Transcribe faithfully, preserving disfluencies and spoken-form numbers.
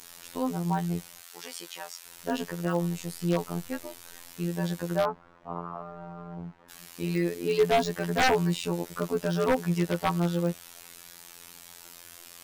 что он нормальный уже сейчас. Даже когда он еще съел конфету, или даже когда а, или, или даже когда он еще какой-то жирок где-то там на животе.